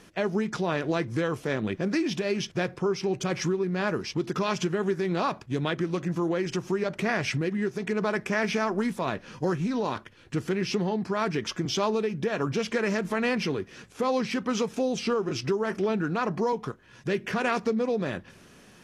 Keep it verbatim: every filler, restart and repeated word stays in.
every client like their family. And these days, that personal touch really matters. With the cost of everything up, you might be looking for ways to free up cash. Maybe you're thinking about a cash-out refi or H E L O C to finish some home projects, consolidate debt, or just get ahead financially. Fellowship is a full-service direct lender, not a broker. They cut out the middleman.